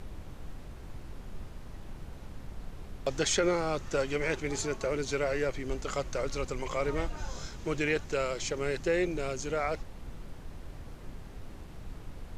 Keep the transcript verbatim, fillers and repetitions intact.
دشنت جمعية مينيسين التعاون الزراعية في منطقة عزرة المقارمة مديرية الشمايتين زراعة